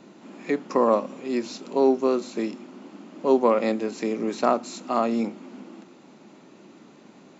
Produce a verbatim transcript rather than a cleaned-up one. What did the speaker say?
April is over the over and the results are in.